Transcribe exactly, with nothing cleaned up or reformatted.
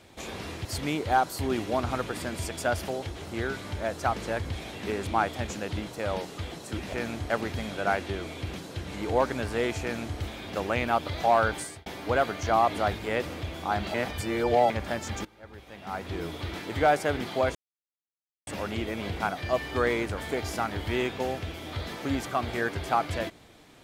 To me, absolutely one hundred percent successful here at Toptech is my attention to detail to pin everything that I do. The organization, the laying out the parts, whatever jobs I get, I'm paying attention to everything I do. If you guys have any questions or need any kind of upgrades or fixes on your vehicle, please come here to Toptech.